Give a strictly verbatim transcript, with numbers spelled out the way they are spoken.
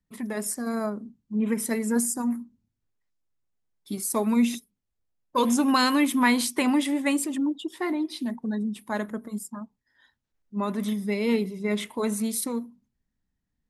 dentro dessa universalização, que somos todos humanos, mas temos vivências muito diferentes, né? Quando a gente para para pensar, modo de ver e viver as coisas, isso